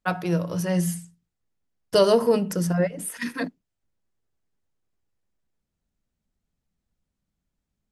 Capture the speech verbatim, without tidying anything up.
rápido, o sea, es todo junto, ¿sabes?